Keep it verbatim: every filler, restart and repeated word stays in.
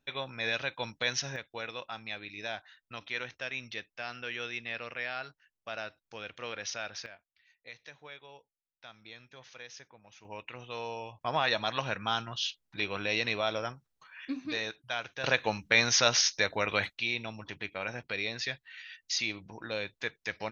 juego me dé recompensas de acuerdo a mi habilidad. No quiero estar inyectando yo dinero real para poder progresar. O sea, este juego también te ofrece como sus otros dos, vamos a llamarlos hermanos, League of Legends y Valorant, Ujú. de darte recompensas de acuerdo a skin o multiplicadores de experiencia. Si bu- lo- te, te pones